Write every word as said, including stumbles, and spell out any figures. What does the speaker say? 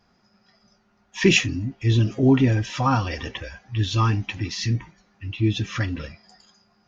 Fission is an audio file editor designed to be simple and user-friendly.